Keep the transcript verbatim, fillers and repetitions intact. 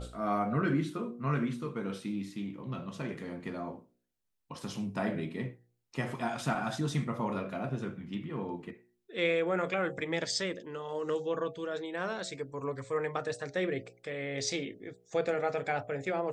Ah, no lo he visto, no lo he visto, pero sí, sí. Onda, no sabía que habían quedado. Ostras, un tiebreak, ¿eh? ¿Qué ha- o sea, ¿ha sido siempre a favor de Alcaraz desde el principio o qué? Eh, bueno, claro, el primer set no, no hubo roturas ni nada, así que por lo que fueron empate hasta el tiebreak, que sí, fue todo el rato Alcaraz por encima, vamos.